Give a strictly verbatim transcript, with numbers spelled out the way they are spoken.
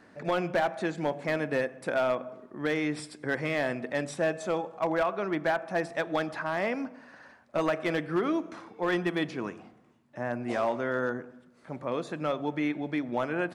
One baptismal candidate uh, raised her hand and said, so are we all going to be baptized at one time, uh, like in a group or individually? And the elder composed said, no, we'll be, we'll be one at a